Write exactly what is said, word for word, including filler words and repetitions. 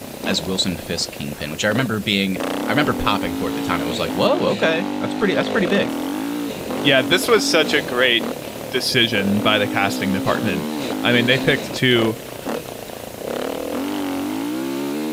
as Wilson Fisk Kingpin, which I remember being, I remember popping for at the time. It was like, whoa, okay, that's pretty, that's pretty big. Yeah, this was such a great decision by the casting department. I mean, they picked two